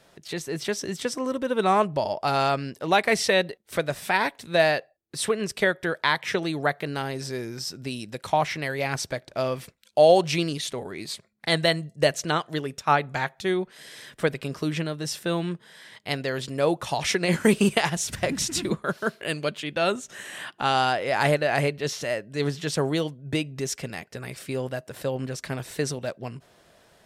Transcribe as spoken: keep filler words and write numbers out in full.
It's just, it's just, it's just a little bit of an oddball. Um, like I said, for the fact that Swinton's character actually recognizes the the cautionary aspect of all genie stories, and then that's not really tied back to for the conclusion of this film, and there's no cautionary aspects to her and what she does. Uh, I had I had just said there was just a real big disconnect, and I feel that the film just kind of fizzled at one.